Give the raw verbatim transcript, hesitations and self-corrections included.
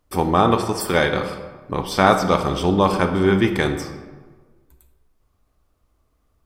Van maandag tot vrijdag, maar op zaterdag en zondag hebben we weekend.